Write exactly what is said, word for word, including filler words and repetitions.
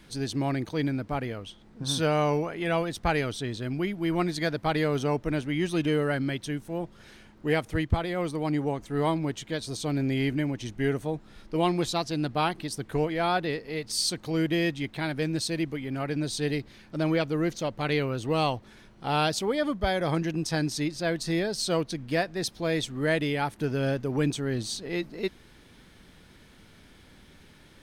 this morning cleaning the patios. Mm-hmm. So, you know, it's patio season. We we wanted to get the patios open as we usually do around May two full. We have three patios, the one you walk through on, which gets the sun in the evening, which is beautiful. The one we're sat in the back, it's the courtyard. It, it's secluded. You're kind of in the city, but you're not in the city. And then we have the rooftop patio as well. Uh, so we have about one hundred ten seats out here. So to get this place ready after the, the winter is... it. it